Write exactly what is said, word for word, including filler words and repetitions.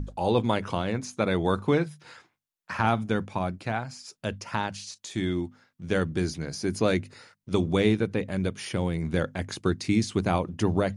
all of my clients that I work with have their podcasts attached to their business. It's like the way that they end up showing their expertise without direct